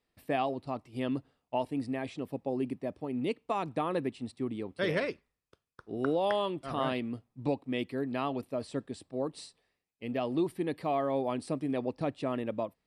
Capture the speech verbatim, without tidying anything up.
We'll talk to him, all things National Football League at that point. Nick Bogdanovich in studio today. Hey, hey. Long-time right. bookmaker, now with uh, Circus Sports. And uh, Lou Finicaro on something that we'll touch on in about